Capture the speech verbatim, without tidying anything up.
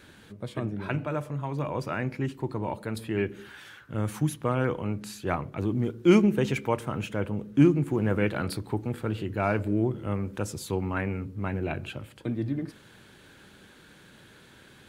Was schauen Sie denn? Handballer von Hause aus eigentlich, gucke aber auch ganz viel äh, Fußball und ja, also mir irgendwelche Sportveranstaltungen irgendwo in der Welt anzugucken, völlig egal wo, ähm, das ist so mein, meine Leidenschaft. Und Ihr Lieblings?